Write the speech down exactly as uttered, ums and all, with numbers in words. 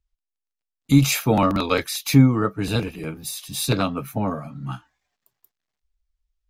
Each form elects two representatives to sit on the forum.